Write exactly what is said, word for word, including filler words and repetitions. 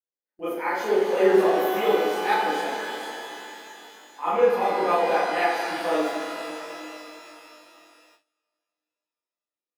with actual players on the field and snap percentages. I'm going to talk about that next because